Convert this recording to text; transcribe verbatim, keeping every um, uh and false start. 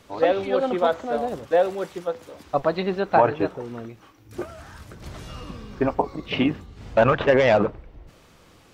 Zero motivação, zero motivação. Ó, pode resetar, Morte. reseta o Mag. Se não fosse X, eu não tinha ganhado.